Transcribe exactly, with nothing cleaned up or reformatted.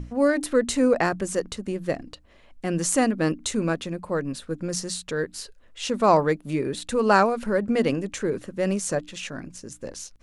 Words were too apposite to the event, and the sentiment too much in accordance with Missus Sturt's chivalric views to allow of her admitting the truth of any such assurance as this.